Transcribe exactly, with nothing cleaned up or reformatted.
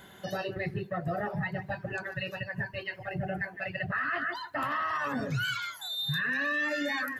Kembali resiko dorong hajamkan ke belakang, terima dengan santainya kembali sodorkan kembali ke depan. Tor. Hayang